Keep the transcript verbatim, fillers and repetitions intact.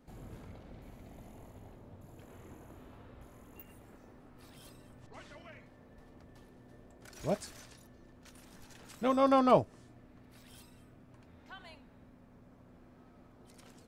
What? No, no, no, no. Coming.